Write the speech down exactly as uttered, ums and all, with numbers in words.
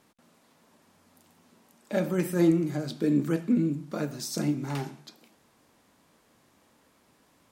Everything has been written by the same hand.